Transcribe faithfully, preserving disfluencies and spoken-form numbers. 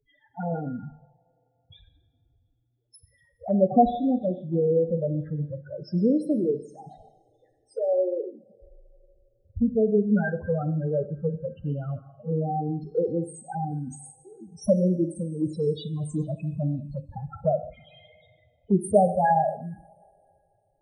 Um, and the question of like where the money for the book goes. So here's the weird stuff. So people did an article on here right before the book came out, and it was um, someone did some research, and I'll see if I can find it TikTok, but it said that